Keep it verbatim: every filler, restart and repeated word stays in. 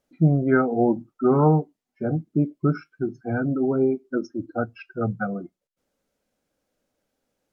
Fifteen-year-old girl gently pushed his hand away as he touched her belly.